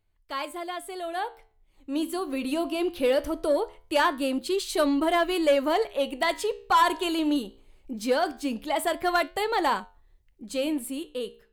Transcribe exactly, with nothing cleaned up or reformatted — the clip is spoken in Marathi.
काय झालं असेल ओळख? मी जो व्हिडिओ गेम खेळत होतो त्या गेमची शंभरावी लेव्हल एकदाची पार केली मी. जग जिंकल्यासारखं वाटतंय मला. जेन झी एक